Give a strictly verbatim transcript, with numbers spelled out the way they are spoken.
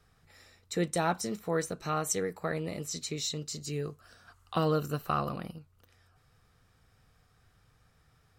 to adopt and enforce a policy requiring the institution to do all of the following.